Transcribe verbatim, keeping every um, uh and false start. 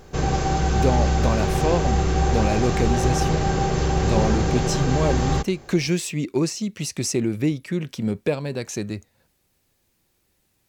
dans, dans la forme, dans la localisation, dans le petit moi limité que je suis aussi, puisque c'est le véhicule qui me permet d'accéder.